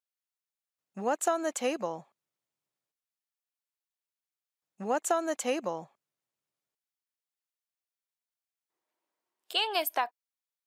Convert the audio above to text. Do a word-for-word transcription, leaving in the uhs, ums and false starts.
What's on the table? What's on the table? ¿Quién está?